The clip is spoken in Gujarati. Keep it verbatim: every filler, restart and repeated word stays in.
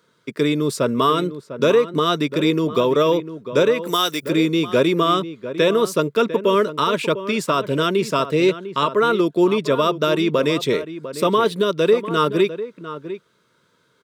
દીકરીનું સન્માન, દરેક મા દીકરીનું ગૌરવ, દરેક મા દીકરીની ગરિમા, તેનો સંકલ્પ પણ આ શક્તિ સાધનાની સાથે આપણા લોકોની જવાબદારી બને છે. સમાજના દરેક નાગરિક